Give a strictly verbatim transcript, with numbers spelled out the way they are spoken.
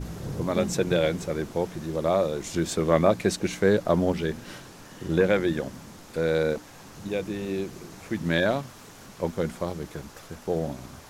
comme à la Tsenderens à l'époque. Il dit voilà, j'ai ce vin-là, qu'est-ce que je fais à manger? Les réveillons. Euh, il y a des fruits de mer, encore une fois avec un très bon